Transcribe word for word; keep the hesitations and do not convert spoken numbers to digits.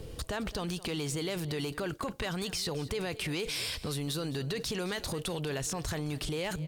tandis que les élèves de l'école Copernic seront évacués dans une zone de deux kilomètres autour de la centrale nucléaire.